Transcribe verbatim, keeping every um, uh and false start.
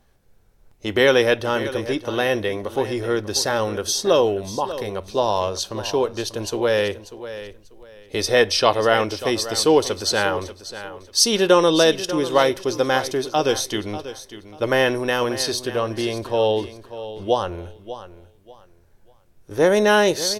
He barely had time to complete the landing before he heard the sound of slow, mocking applause from a short distance away. His head shot around to face the source of the sound. Seated on a ledge to his right was the master's other student, the man who now insisted on being called One. "Very nice,"